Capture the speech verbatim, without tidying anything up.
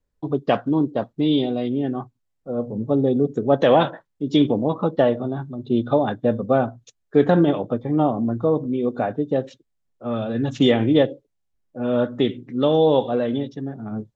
ต้องไปจับนู่นจับนี่อะไรเงี้ยเนาะเออผมก็เลยรู้สึกว่าแต่ว่าจริงๆผมก็เข้าใจเขานะบางทีเขาอาจจะแบบว่าคือถ้าไม่ออกไปข้างนอกมันก็มีโอกาสที่จะเอ่ออะไรนะเสี่ยงที่จะเอ่อติดโรคอะไรเงี้ยใช่ไหมอ่า